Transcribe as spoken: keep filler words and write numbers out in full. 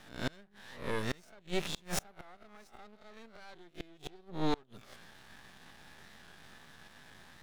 Né? Eu nem sabia que tinha essa data, mas está no calendário aqui, o dia do gordo.